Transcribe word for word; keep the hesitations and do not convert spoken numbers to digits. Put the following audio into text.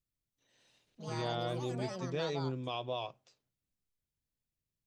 يعني يعني من فترة من مع ابتدائي من بعض. مع بعض.